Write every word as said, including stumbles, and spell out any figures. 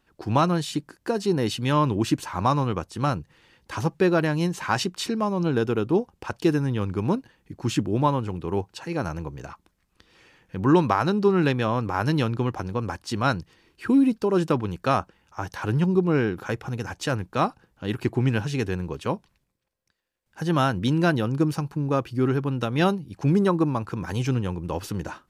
구만 원씩 끝까지 내시면 오십사만 원을 받지만 다섯 배가량인 사십칠만 원을 내더라도 받게 되는 연금은 구십오만 원 정도로 차이가 나는 겁니다. 물론 많은 돈을 내면 많은 연금을 받는 건 맞지만 효율이 떨어지다 보니까 아, 다른 연금을 가입하는 게 낫지 않을까? 이렇게 고민을 하시게 되는 거죠. 하지만 민간 연금 상품과 비교를 해본다면 이 국민연금만큼 많이 주는 연금도 없습니다.